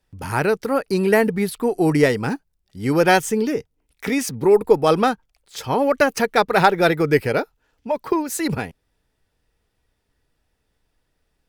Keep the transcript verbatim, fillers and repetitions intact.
भारत र इङ्ल्यान्ड बिचको ओडिआईमा युवराज सिंहले क्रिस ब्रोडको बलमा छवटा छक्का प्रहार गरेको देखेर म खुसी भएँ।